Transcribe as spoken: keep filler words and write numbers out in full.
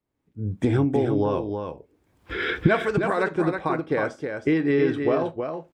down below. Now for the, now product, for the product of the podcast, of the podcast it is, it well, is, well